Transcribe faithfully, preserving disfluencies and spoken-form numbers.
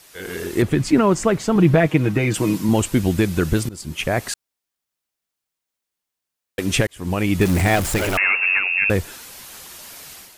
if it's, you know, it's like somebody back in the days when most people did their business in checks. Checks for money you didn't have, thinking, they,